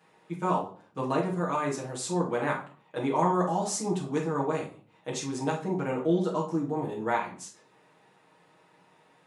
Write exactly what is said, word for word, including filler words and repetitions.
She fell, the light of her eyes and her sword went out, and the armor all seemed to wither away, and she was nothing but an old ugly woman in rags.